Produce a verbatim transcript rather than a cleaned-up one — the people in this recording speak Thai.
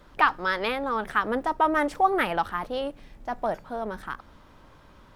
กลับมาแน่นอนค่ะมันจะประมาณช่วงไหนหรอคะที่จะเปิดเพิ่มอะค่ะ